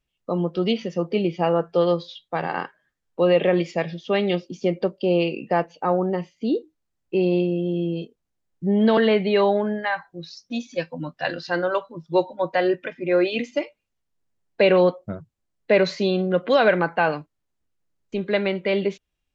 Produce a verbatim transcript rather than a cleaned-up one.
como tú dices, ha utilizado a todos para poder realizar sus sueños y siento que Guts aún así eh, no le dio una justicia como tal, o sea, no lo juzgó como tal, él prefirió irse, pero, Ah, pero sí lo pudo haber matado. Simplemente él